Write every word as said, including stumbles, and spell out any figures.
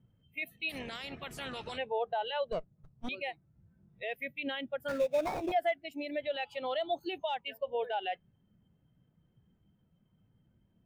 उनसठ परसेंट लोगों ने वोट डाला है उधर, ठीक है। उनसठ परसेंट लोगों ने इंडिया साइड कश्मीर में जो इलेक्शन हो रहे हैं मुख्तलिफ पार्टीज को वोट डाला है।